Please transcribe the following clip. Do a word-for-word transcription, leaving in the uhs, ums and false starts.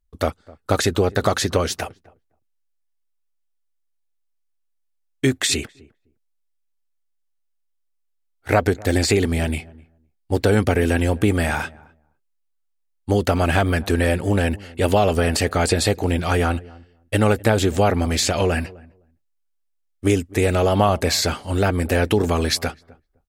kaksituhattakaksitoista. Yksi. Räpyttelen silmiäni, mutta ympärilläni on pimeää. Muutaman hämmentyneen unen ja valveen sekaisen sekunnin ajan en ole täysin varma, missä olen. Vilttien ala maatessa on lämmintä ja turvallista,